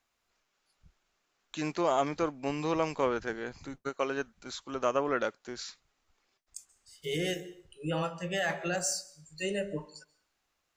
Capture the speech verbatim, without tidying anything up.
কিন্তু আমি তোর বন্ধু হলাম কবে থেকে? তুই তো কলেজে স্কুলে দাদা বলে ডাকতিস। সে তুই আমার থেকে এক ক্লাস কিছুতেই না পড়তে।